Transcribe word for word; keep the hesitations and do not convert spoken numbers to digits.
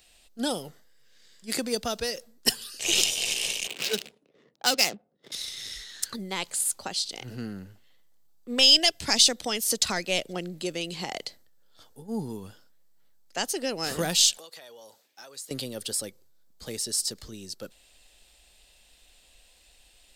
No. You could be a puppet. Okay. Next question. Mm-hmm. Main pressure points to target when giving head. Ooh. That's a good one. Pressure. Okay, well, I was thinking of just like places to please, but